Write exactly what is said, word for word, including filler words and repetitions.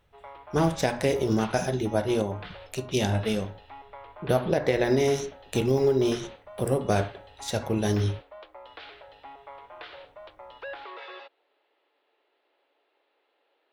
ma ocakke i mwaka alip aryo ki pyera aryo, dok latelane kilwongo ni Robert Chagulanyi.